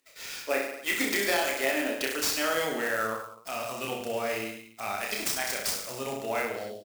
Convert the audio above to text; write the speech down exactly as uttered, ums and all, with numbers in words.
Like, you can do that again in a different scenario where uh, a little boy, uh, I think it's next episode, a little boy will